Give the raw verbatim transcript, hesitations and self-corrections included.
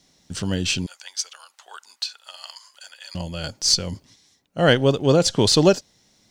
information and things that are important um, and, and all that. So, all right. Well, well, that's cool. So let's,